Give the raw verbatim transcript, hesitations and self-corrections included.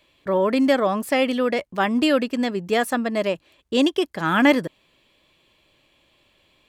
റോഡിൻറെ wrong സൈഡിലൂടെ വണ്ടിയോടിക്കുന്ന വിദ്യാസമ്പന്നരെ എനിക്ക് കാണരുത്.